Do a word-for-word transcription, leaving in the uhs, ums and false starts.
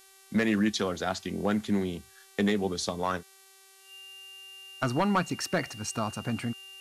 many retailers asking, when can we enable this online? As one might expect of a startup entering